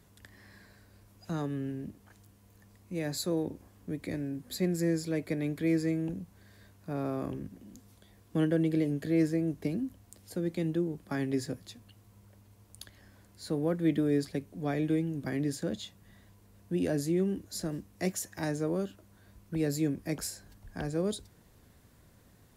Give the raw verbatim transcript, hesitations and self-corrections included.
um yeah, so we can, since there's like an increasing um, monotonically increasing thing, so we can do binary search. So what we do is, like, while doing binary search, we assume some x as our we assume x as our